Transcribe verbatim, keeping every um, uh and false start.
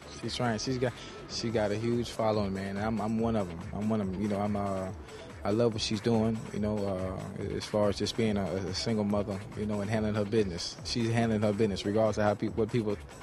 She's trying. She's got she got a huge following, man. I'm I'm one of them. I'm one of them. You know, I'm uh, I love what she's doing. You know, uh, as far as just being a, a single mother, you know, and handling her business. She's handling her business, regardless of how people, what people